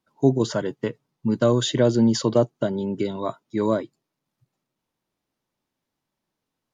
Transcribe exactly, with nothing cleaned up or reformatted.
保護されて、無駄を知らずに育った人間は弱い。